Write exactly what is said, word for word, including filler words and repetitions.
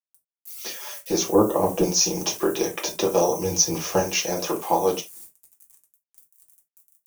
His work often seemed to predict developments in French anthropology.